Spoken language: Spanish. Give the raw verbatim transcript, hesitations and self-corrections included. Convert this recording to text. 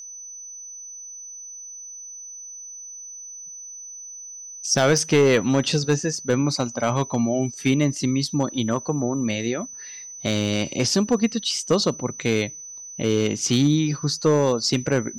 Sabes que muchas veces vemos al trabajo como un fin en sí mismo y no como un medio. Eh, es un poquito chistoso porque eh, sí, justo siempre